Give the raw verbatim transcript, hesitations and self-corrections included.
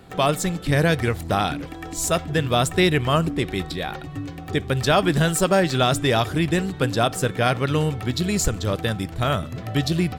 ਪਾਲ ਸਿੰਘ ਖਹਿਰਾ ਗ੍ਰਿਫਤਾਰ, ਸੱਤ ਦਿਨ ਵਾਸਤੇ ਰਿਮਾਂਡ ਤੇ ਭੇਜਿਆ। ਤੇ ਪੰਜਾਬ ਵਿਧਾਨ ਸਭਾ ਇਜਲਾਸ ਦੇ ਆਖਰੀ ਦਿਨ ਪੰਜਾਬ ਸਰਕਾਰ ਵੱਲੋਂ ਬਿਜਲੀ ਸਮਝੌਤਿਆਂ ਦੀ ਥਾਂ ਬਿਜਲੀ